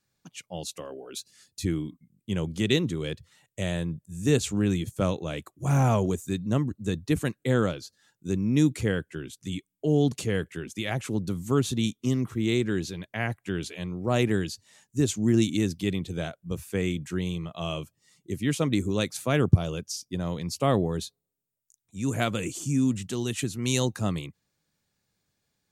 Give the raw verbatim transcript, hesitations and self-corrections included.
watch all Star Wars to, you know, get into it. And this really felt like, wow, with the number, the different eras, the new characters, the old characters, the actual diversity in creators and actors and writers. This really is getting to that buffet dream of, if you're somebody who likes fighter pilots, you know, in Star Wars, you have a huge, delicious meal coming.